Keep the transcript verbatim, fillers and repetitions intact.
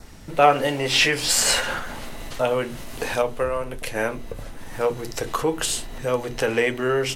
Done any shifts, I would help around the camp, help with the cooks, help with the laborers.